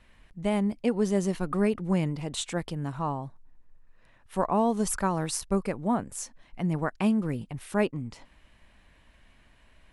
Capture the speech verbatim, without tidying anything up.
Then it was as if a great wind had struck in the hall. For all the scholars spoke at once, and they were angry and frightened.